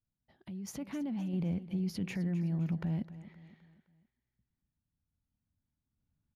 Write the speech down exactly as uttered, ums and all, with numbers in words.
I used to kind of hate it. It used to trigger me a little bit.